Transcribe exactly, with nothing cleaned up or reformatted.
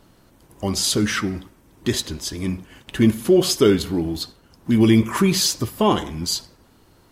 on social distancing. And to enforce those rules, we will increase the fines